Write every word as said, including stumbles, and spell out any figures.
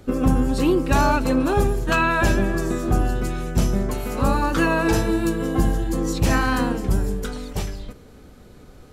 Think of your mother, father's kindness.